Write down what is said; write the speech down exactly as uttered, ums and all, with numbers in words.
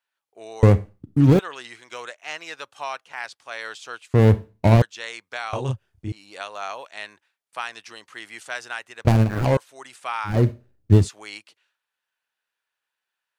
or literally you can go to any of the podcast players, search for R J Bell, B E L L, and find the Dream Preview. Fez and I did about an hour forty-five this week.